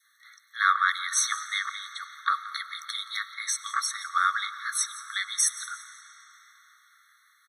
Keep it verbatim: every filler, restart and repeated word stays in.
La variación de brillo, aunque pequeña, es observable a simple vista.